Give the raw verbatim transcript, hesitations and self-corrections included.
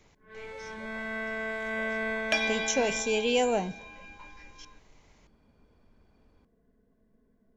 Ты че, охерела?